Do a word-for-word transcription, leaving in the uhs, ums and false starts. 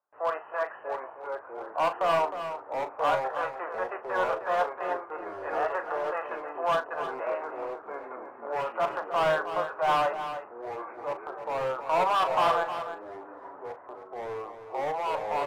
forty-six. forty-six. Also, also occupancy fifty-two of the fast beam and engine from station four to the scene. Structure fire, Pleasant Valley. Structure fire. Home apartment. Home apartment.